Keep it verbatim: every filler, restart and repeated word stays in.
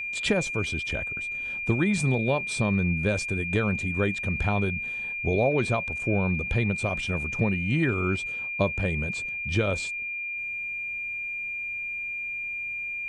It's chess versus checkers. The reason the lump sum invested at guaranteed rates compounded will always outperform the payments option over twenty years of payments just